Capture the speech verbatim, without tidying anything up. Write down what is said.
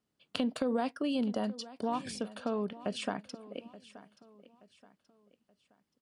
Can correctly indent blocks of code attractively.